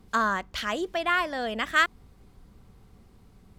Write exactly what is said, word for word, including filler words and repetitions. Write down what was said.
ไถไปได้เลยนะคะ